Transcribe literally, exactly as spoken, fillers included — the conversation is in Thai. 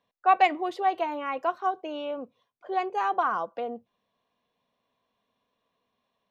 ก็เป็นผู้ช่วยแกไง ก็เข้าธีม เพื่อนเจ้าบ่าวเป็น